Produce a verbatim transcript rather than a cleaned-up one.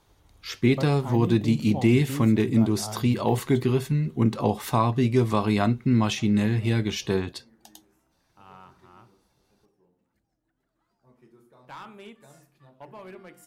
Später wurde die Idee von der Industrie aufgegriffen und auch farbige Varianten maschinell hergestellt. Damit hat man wieder mal